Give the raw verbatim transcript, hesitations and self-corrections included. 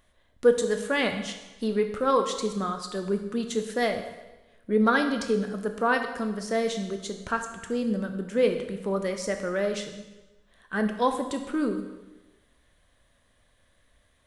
But to the French, he reproached his master with breach of faith, reminded him of the private conversation which had passed between them at Madrid before their separation, and offered to prove